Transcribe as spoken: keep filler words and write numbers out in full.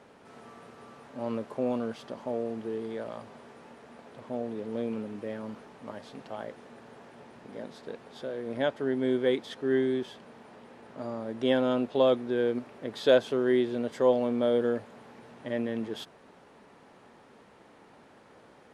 on the corners to hold the uh, to hold the aluminum down nice and tight against it. So you have to remove eight screws. Uh, again, unplug the accessories and the trolling motor, and then just